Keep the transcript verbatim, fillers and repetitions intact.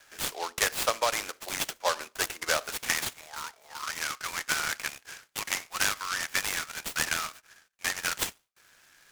or get somebody in the police department thinking about this case more, or, you know, going back and looking whatever, if any evidence they have. Maybe that's